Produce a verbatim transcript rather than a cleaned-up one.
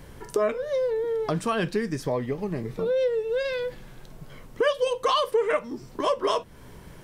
Don't. I'm trying to do this while yawning. Please look after him. Blah blah.